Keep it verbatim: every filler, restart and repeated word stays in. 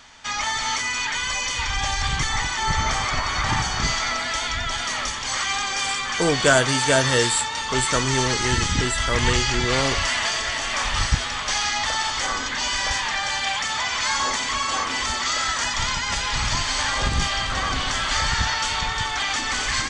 Oh god, he's got his. Please tell me he won't use it. Please tell me he won't.